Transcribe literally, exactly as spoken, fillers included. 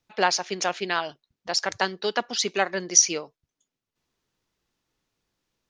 plaça fins al final, descartant tota possible rendició.